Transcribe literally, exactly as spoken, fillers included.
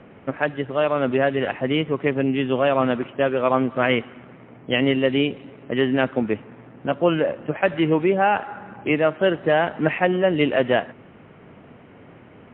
نحدث غيرنا بهذه الأحاديث وكيف نجيز غيرنا بكتاب غرام صحيح يعني الذي أجزناكم به. نقول تحدث بها إذا صرت محلا للأداء